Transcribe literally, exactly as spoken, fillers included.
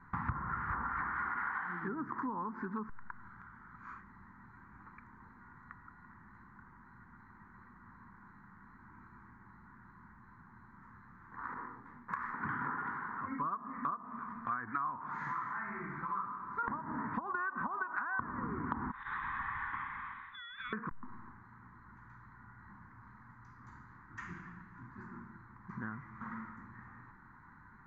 It was close. It was. Up, up, up. All right, now. Come on. Hold it, hold it. Hey! No.